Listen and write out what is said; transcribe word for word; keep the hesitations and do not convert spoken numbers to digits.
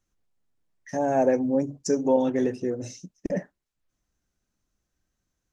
Cara, é muito bom aquele filme.